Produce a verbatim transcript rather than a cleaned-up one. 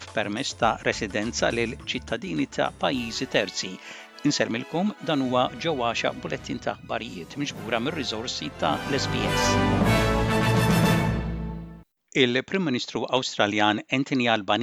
permezz ta' residenza lil ċittadini ta' pajjiżi terzi. Insermilkom dan huwa ġewwaxa bulettin ta' aħbarijiet miġbura mir-riżorsi ta' l-S B S. Il-Prim Ministru Awstraljan Anthony Albanese